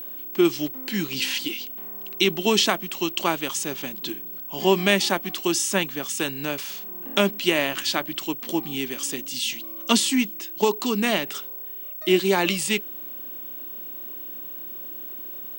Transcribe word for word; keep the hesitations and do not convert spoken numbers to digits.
peut vous purifier. Hébreux chapitre trois, verset vingt-deux. Romains chapitre cinq, verset neuf. premier Pierre chapitre un, verset dix-huit. Ensuite, reconnaître et réaliser